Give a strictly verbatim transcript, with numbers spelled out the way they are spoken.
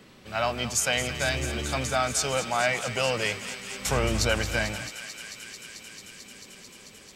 I don't need to say anything. When it comes down to it, my ability proves everything.